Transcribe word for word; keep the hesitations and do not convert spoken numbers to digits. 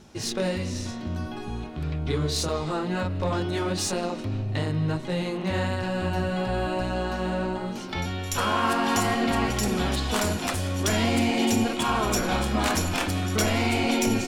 Space. You were so hung up on yourself and nothing else. I like to much the rain, the power of my brain.